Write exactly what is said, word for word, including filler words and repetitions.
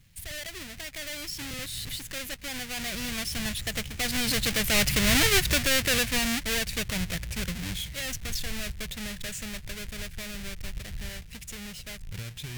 Robimy tak, ale jeśli już wszystko jest zaplanowane i nie ma się na przykład takich ważnych rzeczy do załatwienia, no to wtedy telefon ułatwia kontakt również. Ja jest potrzebny odpoczynek czasem od tego telefonu, bo to trochę fikcyjny świat. Raczej